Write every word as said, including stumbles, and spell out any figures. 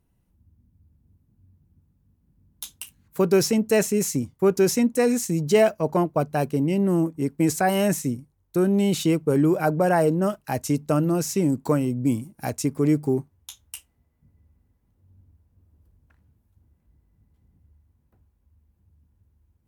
Fotosíntẹ́sìsì. Fotosíntẹ́sìsì jẹ́ ọ̀kan pàtàkì nínú ìpín sáyẹ́ǹsì tó ní í ṣe pẹ̀lú agbára iná àti ìtanná sí nǹkan ìgbìn àti koríko.